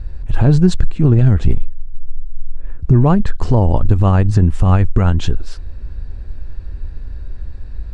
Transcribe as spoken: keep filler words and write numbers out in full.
It has this peculiarity. The right claw divides in five branches.